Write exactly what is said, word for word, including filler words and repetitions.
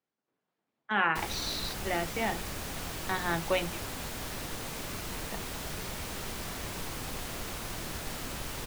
Ay, gracias. Ajá, cuente.